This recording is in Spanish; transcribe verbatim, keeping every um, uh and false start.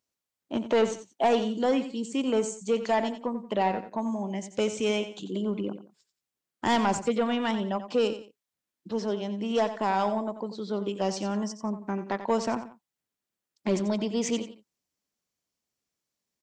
Entonces, ahí lo difícil es llegar a encontrar como una especie de equilibrio. Además que yo me imagino que, pues hoy en día cada uno con sus obligaciones, con tanta cosa, es muy difícil